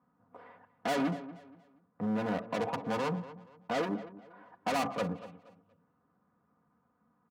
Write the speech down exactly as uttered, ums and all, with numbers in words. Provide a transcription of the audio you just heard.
او ان انا اروح اتمرن او العب بادل.